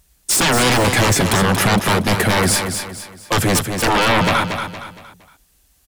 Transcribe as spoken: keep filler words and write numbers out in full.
It's not really the case of Donald Trump, though, because of his immoral